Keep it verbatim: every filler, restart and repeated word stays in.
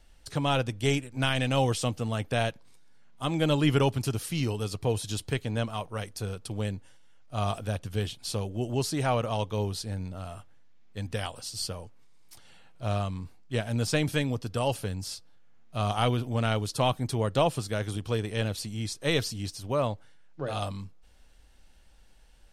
come out of the gate at nine and oh or something like that, I'm going to leave it open to the field as opposed to just picking them outright to to win uh, that division. So we'll we'll see how it all goes in uh, in Dallas. So um, yeah, and the same thing with the Dolphins. Uh, I was when I was talking to our Dolphins guy because we play the N F C East, A F C East as well. Right. Um,